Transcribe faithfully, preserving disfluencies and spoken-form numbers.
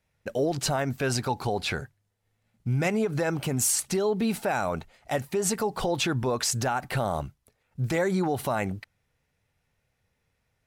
Old-time physical culture. Many of them can still be found at physical culture books dot com. There you will find